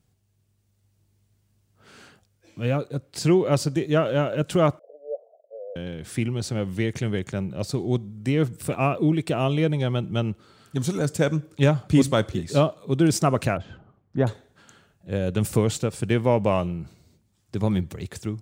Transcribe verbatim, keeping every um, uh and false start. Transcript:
Men jag, jag tror alltså det, jag, jag, jag tror att eh, filmer som jag verkligen verkligen alltså, och det är för a, olika anledningar men men jamen, så lad os tage dem ja, piece och, by piece. Ja, och då är det Snabba Cash. Ja. Eh, den första för det var bara en, det var min breakthrough.